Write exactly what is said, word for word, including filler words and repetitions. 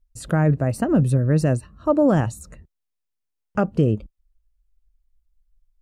described by some observers as Hubble-esque. Update.